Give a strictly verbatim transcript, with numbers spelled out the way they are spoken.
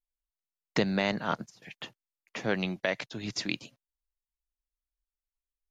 the man answered, turning back to his reading.